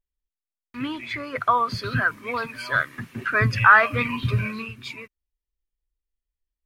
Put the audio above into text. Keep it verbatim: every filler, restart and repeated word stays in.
Dmitry also had one son, Prince Ivan Dmitrievich.